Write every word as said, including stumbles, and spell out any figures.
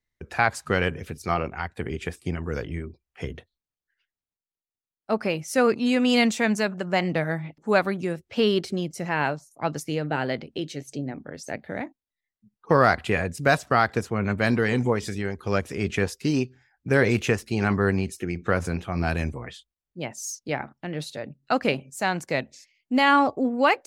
the tax credit if it's not an active H S T number that you paid. Okay, so you mean in terms of the vendor, whoever you have paid needs to have obviously a valid H S T number, is that correct? Correct, yeah. It's best practice when a vendor invoices you and collects H S T, their H S T number needs to be present on that invoice. Yes, yeah, understood. Okay, sounds good. Now, what